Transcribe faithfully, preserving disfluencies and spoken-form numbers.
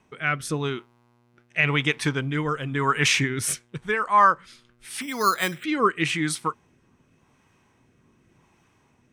absolute, and we get to the newer and newer issues, there are fewer and fewer issues for